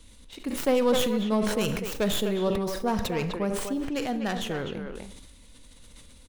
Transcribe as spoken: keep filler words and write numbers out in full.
She could say what she did not think, especially what was flattering, quite simply and naturally.